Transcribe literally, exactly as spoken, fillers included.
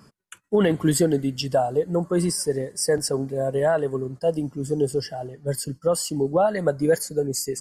Una inclusione digitale non può esistere senza una reale volontà di inclusione sociale, verso il prossimo uguale ma diverso da noi stessi.